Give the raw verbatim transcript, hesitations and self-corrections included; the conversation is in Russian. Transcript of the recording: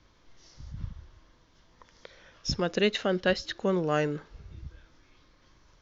смотреть фантастику онлайн